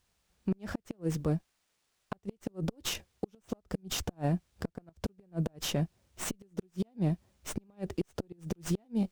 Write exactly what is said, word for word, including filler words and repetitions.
«Мне хотелось бы», — ответила дочь, уже сладко мечтая, как она в трубе на даче, сидя с друзьями, снимает истории с друзьями